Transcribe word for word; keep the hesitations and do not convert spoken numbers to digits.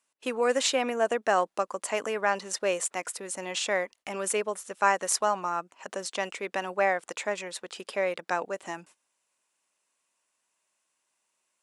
He wore the chamois leather belt buckled tightly around his waist next to his inner shirt, and was able to defy the swell mob had those gentry been aware of the treasures which he carried about with him.